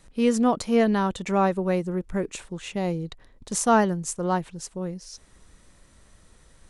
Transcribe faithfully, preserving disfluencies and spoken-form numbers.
He is not here now to drive away the reproachful shade, to silence the lifeless voice.